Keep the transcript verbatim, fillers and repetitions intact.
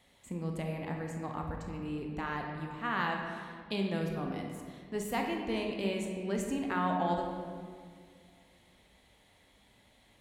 single day and every single opportunity that you have in those moments. The second thing is listing out all